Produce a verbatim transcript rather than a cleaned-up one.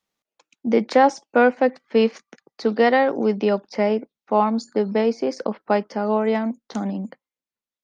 The just-perfect fifth, together with the octave, forms the basis of Pythagorean tuning.